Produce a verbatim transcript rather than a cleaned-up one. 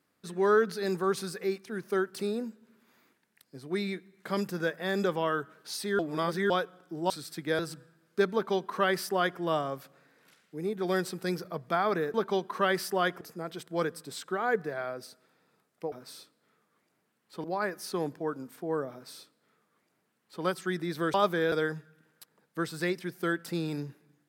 His words in verses eight through thirteen. As we come to the end of our series, what love is together, biblical Christ-like love, we need to learn some things about it. Biblical Christ-like, it's not just what it's described as, but us. So why it's so important for us. So let's read these verses together, verses eight through thirteen.